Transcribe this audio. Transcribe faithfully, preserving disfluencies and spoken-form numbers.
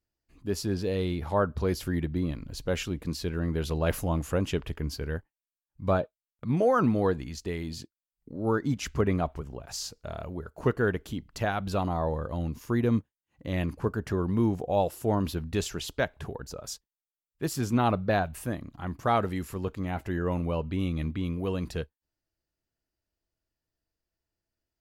this is a hard place for you to be in, especially considering there's a lifelong friendship to consider. But more and more these days, we're each putting up with less. Uh, we're quicker to keep tabs on our own freedom and quicker to remove all forms of disrespect towards us. This is not a bad thing. I'm proud of you for looking after your own well-being and being willing to